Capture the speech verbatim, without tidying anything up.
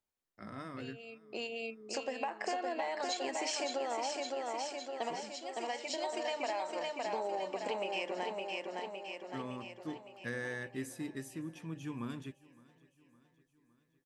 Ah, olha. E super bacana, né? Não tinha assistido, não. Assistido, não. Na verdade, na verdade, ainda não se lembrava do, do primeiro, né? Primeiro, né? Pronto. É, esse, esse último Jumanji